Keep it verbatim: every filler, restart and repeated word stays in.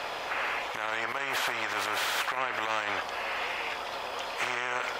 Now you may see there's a scribe line here